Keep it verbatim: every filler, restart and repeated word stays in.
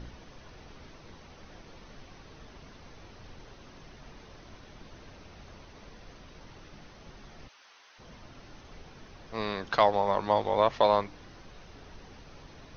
Hmm, kalmalar malmalar falan.